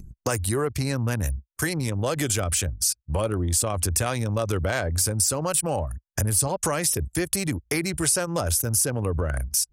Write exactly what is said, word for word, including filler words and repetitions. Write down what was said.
like European linen, premium luggage options, buttery soft Italian leather bags, and so much more. And it's all priced at fifty to eighty percent less than similar brands.